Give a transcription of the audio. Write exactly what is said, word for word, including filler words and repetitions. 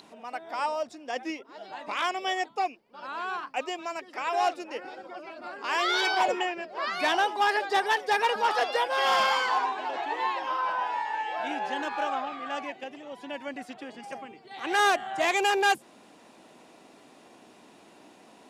మనకు కావాల్సింది అది ప్రాణమైనత్వం, అది మనకు కావాల్సింది. జనం కోసం జగన్, జగన్ కోసం జగన్. ఈ జన ప్రవాహం ఇలాగే కదిలి వస్తున్నటువంటి సిచ్యువేషన్ చెప్పండి అన్న. జగన్ అన్న